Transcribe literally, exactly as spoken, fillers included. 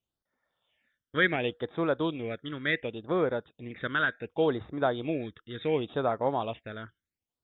Võimalik, et sulle tunduvad minu meetodid võõrad ning sa mäletad koolist midagi muud ja soovid seda ka oma lastele.